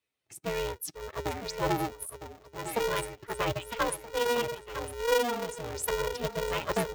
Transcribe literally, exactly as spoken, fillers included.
experience from others, whether it's someone providing house cleaning, house cleans, or someone taking my husband